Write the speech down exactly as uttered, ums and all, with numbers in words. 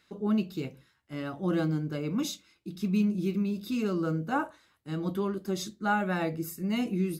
on iki oranındaymış. iki bin yirmi iki yılında motorlu taşıtlar vergisine yüzde